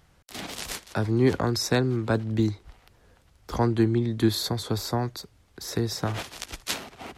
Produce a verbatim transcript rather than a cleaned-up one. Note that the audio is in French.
Avenue Anselme Badby, trente-deux mille deux cent soixante Cessin